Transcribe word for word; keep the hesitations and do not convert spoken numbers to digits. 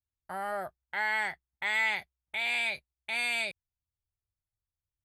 Uh, uh, uh, uh, uh.